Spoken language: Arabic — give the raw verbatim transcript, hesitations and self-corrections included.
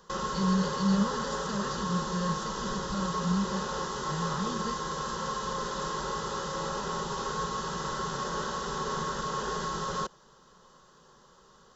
اللي هو لسه واخد سكة الطرف ان انت عايزك